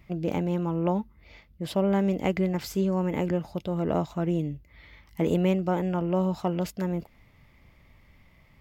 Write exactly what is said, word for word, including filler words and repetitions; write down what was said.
بأمام الله، يصلى من أجل نفسه ومن أجل الخطاة الآخرين. الإيمان بأن الله خلصنا من